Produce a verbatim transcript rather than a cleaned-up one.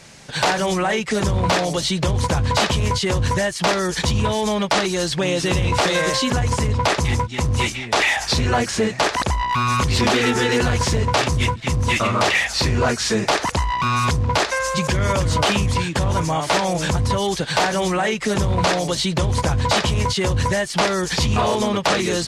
I don't like her no more, but she don't stop. She can't chill, that's word. She all on the players, whereas it ain't fair. But she likes it. Yeah, yeah, yeah, yeah. She likes it. She really, really likes it. Yeah, yeah, yeah, yeah. She likes it. Your girl, she keeps calling my phone. I told her I don't like her no more, but she don't stop. She can't chill, that's word. She all on the players.